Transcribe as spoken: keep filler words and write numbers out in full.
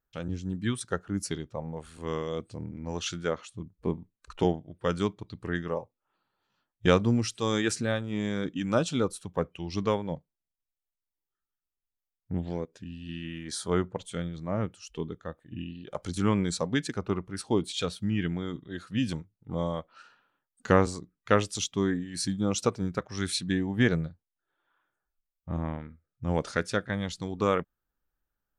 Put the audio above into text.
Они же не бьются, как рыцари там, в, там на лошадях, что кто упадет, тот и проиграл. Я думаю, что если они и начали отступать, то уже давно. Вот. И свою партию они знают, что да как. И определенные события, которые происходят сейчас в мире, мы их видим. Кажется, что и Соединенные Штаты не так уже в себе и уверены. Ну вот. Хотя, конечно, удары